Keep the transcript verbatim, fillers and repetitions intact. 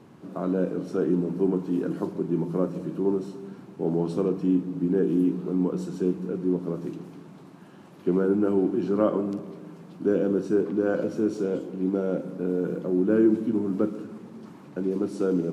على إرساء منظومة الحكم الديمقراطي في تونس ومواصلة بناء المؤسسات الديمقراطية. كما أنه إجراء لا أساس لما أو لا يمكنه البت أن يمس من